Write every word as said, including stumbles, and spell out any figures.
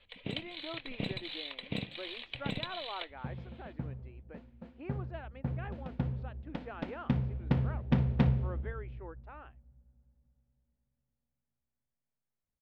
He didn't go deep into games, but he struck out a lot of guys. Sometimes he went deep, but he was at, I mean, the guy won two Cy Youngs. He was incredible for a very short time.